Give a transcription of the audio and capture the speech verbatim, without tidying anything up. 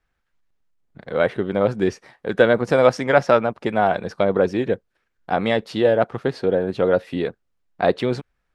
Eu acho que eu vi um negócio desse. Eu também aconteceu um negócio engraçado, né? Porque na, na escola em Brasília, a minha tia era professora, né, de geografia. Aí tinha uns